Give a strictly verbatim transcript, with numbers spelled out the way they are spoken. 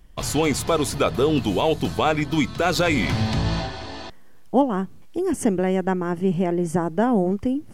Ações para o cidadão do Alto Vale do Itajaí. Olá, em assembleia da M A V realizada ontem,